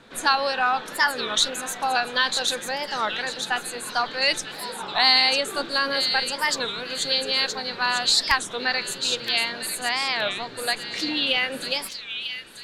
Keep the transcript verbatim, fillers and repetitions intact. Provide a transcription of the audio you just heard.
Cały rok całym naszym zespołem na to, żeby tą akredytację zdobyć. Jest to dla nas bardzo ważne wyróżnienie, ponieważ customer experience, w ogóle klient jest